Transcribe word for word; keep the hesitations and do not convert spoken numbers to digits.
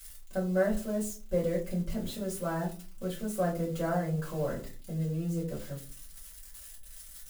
A mirthless, bitter, contemptuous laugh, which was like a jarring chord in the music of her